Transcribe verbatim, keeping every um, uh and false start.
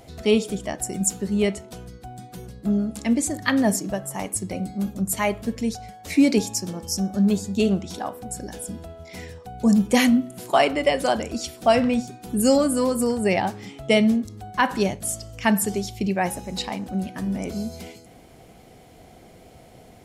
richtig dazu inspiriert, ein bisschen anders über Zeit zu denken und Zeit wirklich für dich zu nutzen und nicht gegen dich laufen zu lassen. Und dann, Freunde der Sonne, ich freue mich so, so, so sehr, denn ab jetzt kannst du dich für die Rise Up and Shine Uni anmelden.